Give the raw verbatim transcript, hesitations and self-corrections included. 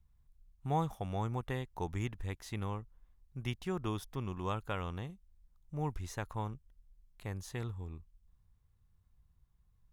মই সময়মতে ক'ভিড ভেকচিনৰ দ্বিতীয় ড'জটো নোলোৱাৰ কাৰণে মোৰ ভিছাখন কেঞ্চেল হ'ল।